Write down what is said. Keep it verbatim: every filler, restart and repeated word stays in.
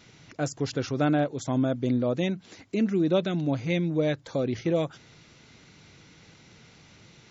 از کشته شدن اسامه بن لادن، این رویداد مهم و تاریخی را